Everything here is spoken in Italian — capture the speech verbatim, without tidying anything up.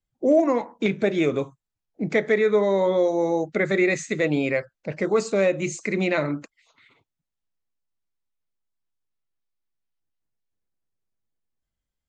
Uno, il periodo. In che periodo preferiresti venire? Perché questo è discriminante.